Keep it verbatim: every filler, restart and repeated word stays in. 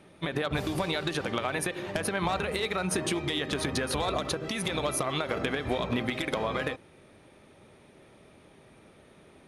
में थे अपने तूफानी अर्धशतक लगाने से। ऐसे में मात्र एक रन से चूक गई यशस्वी जायसवाल और छत्तीस गेंदों का सामना करते हुए वो अपनी विकेट गंवा बैठे।